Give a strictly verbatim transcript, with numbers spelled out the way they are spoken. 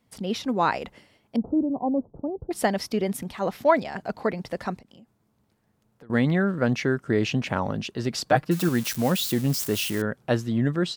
nationwide, including almost twenty percent of students in California, according to the company. The Rainier Venture Creation Challenge is expected to reach more students this year as the university